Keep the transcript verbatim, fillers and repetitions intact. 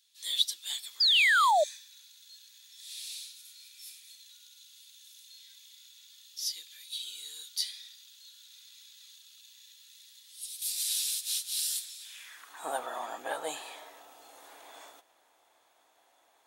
There's the back of her head. Super cute. I love her on her belly.